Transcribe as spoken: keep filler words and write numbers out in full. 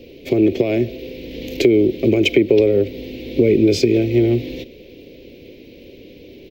fun to play to a bunch of people that are waiting to see you, you know?